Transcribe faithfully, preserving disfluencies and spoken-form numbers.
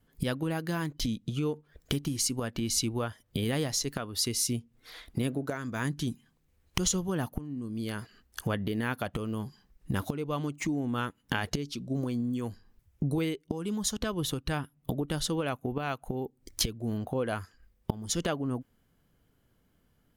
Yagulaga nti yo tetiisibwatiisibwa era yaseka busesi n'egugamba nti tosobola kunnumya wadde n'akatono. Nakolebwa mu kyuma ate ekigumu ennyo. Gwe oli musota busota ogutasobola kubaako kye gunkola. Omusota guno